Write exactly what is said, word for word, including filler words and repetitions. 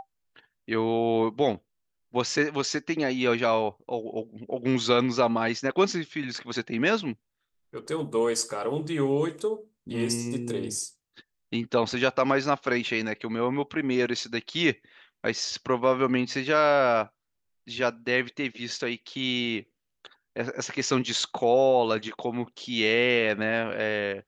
Eu, bom, você você tem aí ó, já ó, ó, alguns anos a mais, né? Quantos filhos que você tem mesmo? Eu tenho dois, cara. Um de oito e esse de Hum, três. então você já tá mais na frente aí, né? Que o meu é o meu primeiro, esse daqui, mas provavelmente você já já deve ter visto aí que essa essa questão de escola, de como que é, né?